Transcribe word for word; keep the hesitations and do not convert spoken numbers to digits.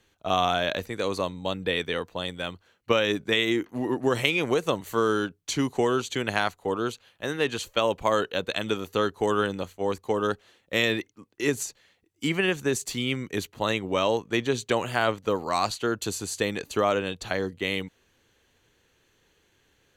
Uh, I think that was on Monday they were playing them. But they w- were hanging with them for two quarters, two and a half quarters, and then they just fell apart at the end of the third quarter and the fourth quarter. And it's even if this team is playing well, they just don't have the roster to sustain it throughout an entire game.